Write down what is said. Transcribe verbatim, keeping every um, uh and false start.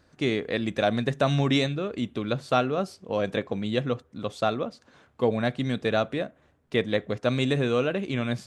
que eh, literalmente están muriendo y tú los salvas, o entre comillas los, los salvas, con una quimioterapia que le cuesta miles de dólares y no